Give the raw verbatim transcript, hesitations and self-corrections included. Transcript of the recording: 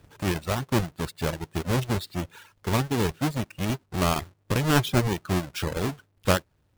tie zákonitosti alebo tie možnosti kvantovej fyziky na prenášanie kľúčov, tak